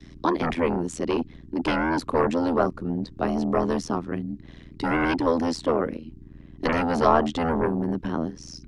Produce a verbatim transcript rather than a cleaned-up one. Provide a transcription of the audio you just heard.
On entering the city, the king was cordially welcomed by his brother sovereign, to whom he told his story, and he was lodged in a room in the palace.